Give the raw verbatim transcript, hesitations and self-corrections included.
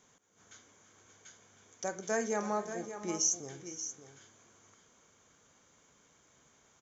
тогда я могу песня